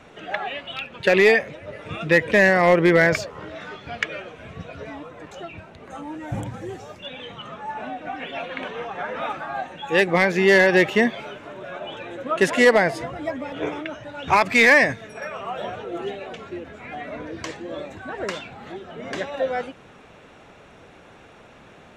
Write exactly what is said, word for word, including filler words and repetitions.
चलिए देखते हैं और भी भैंस। एक भैंस ये है, देखिए किसकी है भैंस? आपकी है?